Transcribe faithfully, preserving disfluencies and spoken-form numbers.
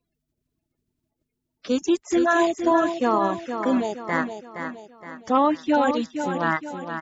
期日前投票を含めた投票率は